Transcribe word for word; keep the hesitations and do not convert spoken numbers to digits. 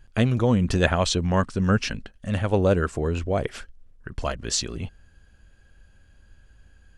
"I am going to the house of Mark the merchant, and have a letter for his wife," replied Vasily.